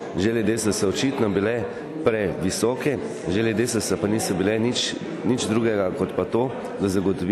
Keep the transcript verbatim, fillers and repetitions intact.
Želje Desusa so očitno bile previsoke, želje Desusa pa niso bile nič, nič drugega kot pa to, da zagotovi